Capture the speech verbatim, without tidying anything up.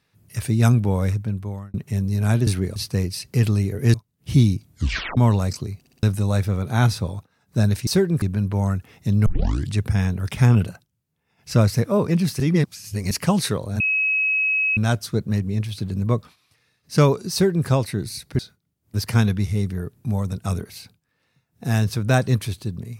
If a young boy had been born in the United States, Italy, or Israel, he is more likely to live the life of an asshole than if he certainly had been born in North Japan or Canada. So I say, oh, interesting. It's cultural. And that's what made me interested in the book. So certain cultures produce this kind of behavior more than others. And so that interested me.